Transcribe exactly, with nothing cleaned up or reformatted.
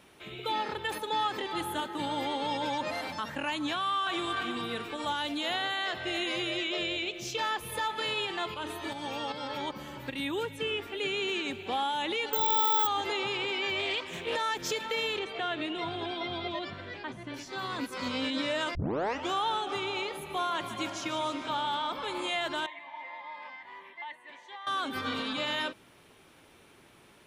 Гордо смотрят в высоту, охраняют мир планеты. Часовые на посту, приутихли полигоны на четыреста минут. А сержантские годы спать девчонкам не дают. А сержантские